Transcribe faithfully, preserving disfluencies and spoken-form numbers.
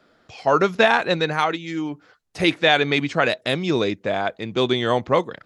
part of that? And then how do you take that and maybe try to emulate that in building your own program?